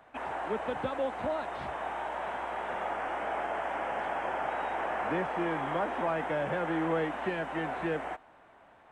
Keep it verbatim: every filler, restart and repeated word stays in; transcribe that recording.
with the double clutch. This is much like a heavyweight championship.